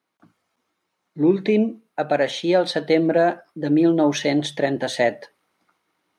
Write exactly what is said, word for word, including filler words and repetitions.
L'últim apareixia el setembre de mil nou-cents trenta-set.